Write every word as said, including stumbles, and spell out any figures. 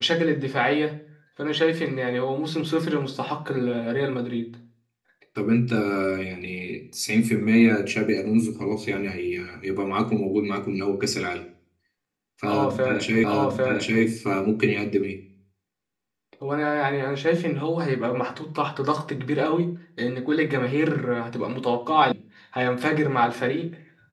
المشاكل الدفاعية. فأنا شايف إن يعني هو موسم صفر مستحق ريال مدريد. طب انت يعني تسعين في المية تشابي الونزو خلاص يعني هي- هيبقى معاكم موجود معاكم من اول كاس العالم. اه ف فانت شايف اه ف انت شايف ممكن يقدم ايه؟ هو انا يعني انا شايف ان هو هيبقى محطوط تحت ضغط كبير قوي، لان كل الجماهير هتبقى متوقعه إن هينفجر مع الفريق.